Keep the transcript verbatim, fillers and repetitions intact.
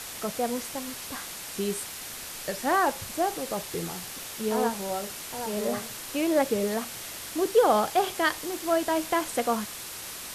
kokemusta, mutta... Siis sä, sä tulet oppimaan. Joo. Älä huoli. Älä kyllä. Huoli. Kyllä, kyllä. Mut joo, ehkä nyt voitais tässä kohtaa